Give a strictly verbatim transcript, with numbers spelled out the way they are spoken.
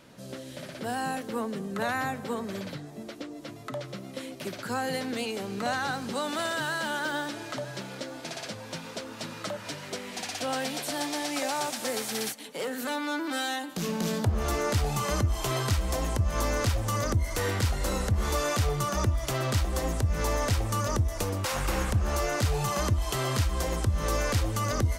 Mad woman, mad woman, keep calling me a mad woman. Boy, it's none of your business if I'm a mad woman.